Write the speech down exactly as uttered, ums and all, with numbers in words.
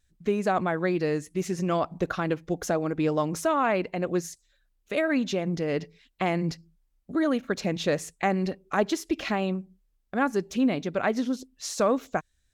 these aren't my readers. This is not the kind of books I want to be alongside. And it was very gendered and really pretentious. And I just became, I mean, I was a teenager, but I just was so fascinated